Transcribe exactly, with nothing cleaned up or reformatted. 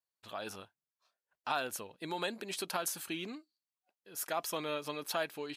Reise. Also, im Moment bin ich total zufrieden. Es gab so eine, so eine Zeit, wo ich